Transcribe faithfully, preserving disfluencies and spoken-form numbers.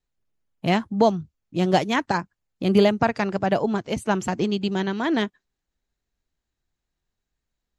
Ya, bom yang nggak nyata yang dilemparkan kepada umat Islam saat ini di mana-mana.